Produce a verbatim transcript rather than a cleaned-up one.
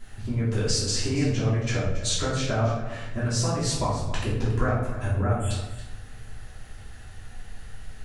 Thinking of this as he and Johnny Chuck stretched out in a sunny spot to get their breath and rest.